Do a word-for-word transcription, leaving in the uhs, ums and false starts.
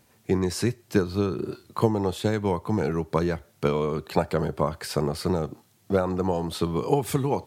in i city. Så kommer någon tjej bakom mig och ropar Jeppe och knackar mig på axeln. Och så när jag vänder mig om så, åh förlåt,